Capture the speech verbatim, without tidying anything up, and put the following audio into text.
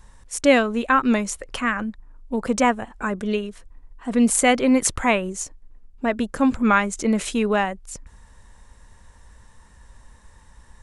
Still, the utmost that can, or could ever, I believe, have been said in its praise, might be compromised in a few words.